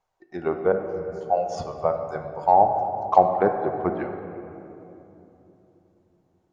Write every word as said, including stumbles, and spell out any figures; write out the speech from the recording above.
Et le Belge Frans van den Brande complète le podium.